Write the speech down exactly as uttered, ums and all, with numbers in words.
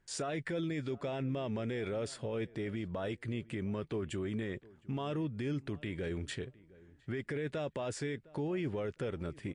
સાયકલની દુકાનમાં મને રસ હોય તેવી બાઇકની કિંમતો જોઈને મારું દિલ તૂટી ગયું છે. વિક્રેતા પાસે કોઈ વળતર નથી.